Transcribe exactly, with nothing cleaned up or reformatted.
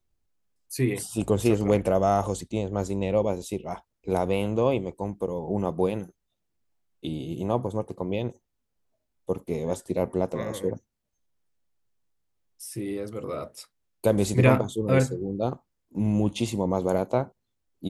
Sí, Si consigues un buen exactamente. trabajo, si tienes más dinero, vas a decir, ah, la vendo y me compro una buena. Y, y no, pues no te conviene, porque vas a tirar plata a la basura. Mm, En sí, es verdad. cambio, si te Mira, compras una a de ver, segunda, muchísimo más barata